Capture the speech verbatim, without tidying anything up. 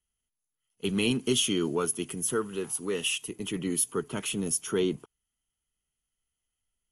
A main issue was the Conservatives' wish to introduce protectionist trade policies.